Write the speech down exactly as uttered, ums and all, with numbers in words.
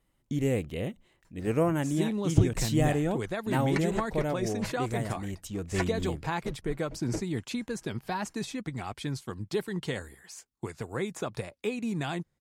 irenge seamlessly connect with every major marketplace and shopping cart. Schedule package pickups and see your cheapest and fastest shipping options from different carriers with rates up to eighty-nine